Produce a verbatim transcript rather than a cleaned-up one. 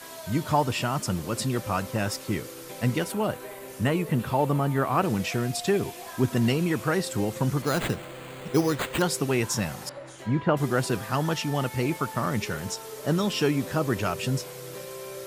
You call the shots on what's in your podcast queue. And guess what? Now you can call them on your auto insurance too with the Name Your Price tool from Progressive. It works just the way it sounds. You tell Progressive how much you want to pay for car insurance, and they'll show you coverage options